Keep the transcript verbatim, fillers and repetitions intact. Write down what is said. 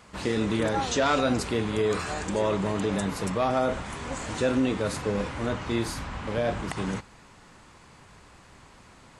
खेल दिया चार रन के लिए, बॉल बाउंड्री लाइन से बाहर। जर्मनी का स्कोर उनतीस बगैर किसी ने